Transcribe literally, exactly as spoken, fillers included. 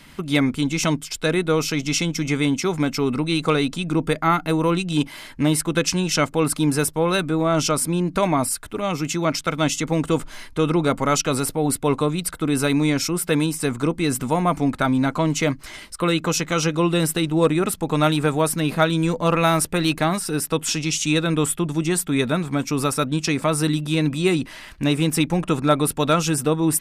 pięćdziesiąt cztery do sześćdziesięciu dziewięciu w meczu drugiej kolejki grupy A Euroligi. Najskuteczniejsza w polskim zespole była Jasmine Thomas, która rzuciła czternaście punktów. To druga porażka zespołu z Polkowic, który zajmuje szóste miejsce w grupie z dwoma punktami na koncie. Z kolei koszykarze Golden State Warriors pokonali we własnej hali New Orleans Pelicans sto trzydzieści jeden do stu dwudziestu jeden w meczu zasadniczej fazy Ligi N B A. Najwięcej punktów dla gospodarzy zdobył